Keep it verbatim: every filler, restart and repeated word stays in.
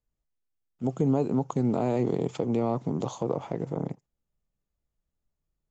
ممكن مد... ممكن ايوه فاهم، ليه معاك مضخات او حاجه، فاهم يعني.